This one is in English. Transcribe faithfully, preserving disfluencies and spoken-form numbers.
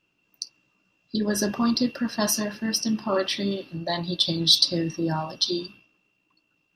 He was appointed professor first in poetry and then he changed to theology.